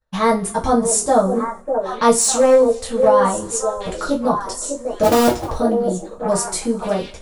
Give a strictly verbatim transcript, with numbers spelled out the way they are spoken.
Hands upon the stone, I strove to rise, but could not. The weight upon me was too great.